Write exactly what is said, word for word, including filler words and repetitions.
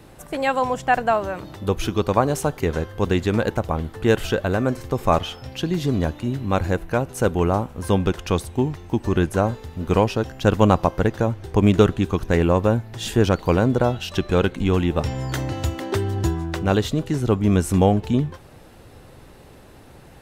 Cukiniowo-musztardowym. Do przygotowania sakiewek podejdziemy etapami. Pierwszy element to farsz, czyli ziemniaki, marchewka, cebula, ząbek czosnku, kukurydza, groszek, czerwona papryka, pomidorki koktajlowe, świeża kolendra, szczypiorek i oliwa. Naleśniki zrobimy z mąki,